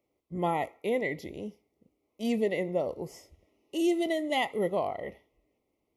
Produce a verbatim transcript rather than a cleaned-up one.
my energy, even in those, even in that regard.